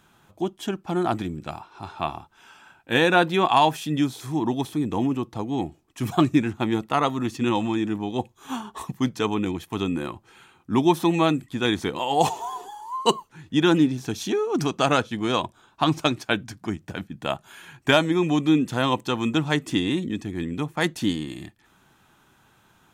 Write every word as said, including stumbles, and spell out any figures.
꽃을 파는 아들입니다. 하하. 에라디오 아홉 시 뉴스 후 로고송이 너무 좋다고 주방일을 하며 따라 부르시는 어머니를 보고 문자 보내고 싶어졌네요. 로고송만 기다리세요. 어, 이런 일이 있어. 슈도 따라하시고요. 항상 잘 듣고 있답니다. 대한민국 모든 자영업자분들 화이팅. 윤태경님도 화이팅.